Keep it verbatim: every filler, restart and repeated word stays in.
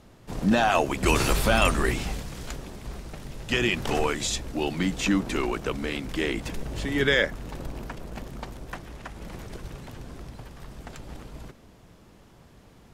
Now we go to the foundry. Get in, boys. We'll meet you two at the main gate. See you there.